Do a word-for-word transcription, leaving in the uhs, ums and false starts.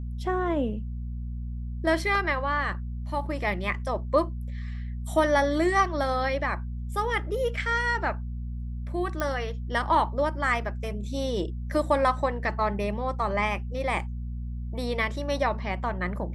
ใช่แล้วเชื่อไหมว่าพอคุยกันเนี้ยจบปุ๊บคนละเรื่องเลยแบบสวัสดีค่ะแบบพูดเลยแล้วออกลวดลายแบบเต็มที่คือคนละคนกับตอนเดโมตอนแรกนี่แหละดีนะที่ไม่ยอมแพ้ตอนนั้นของ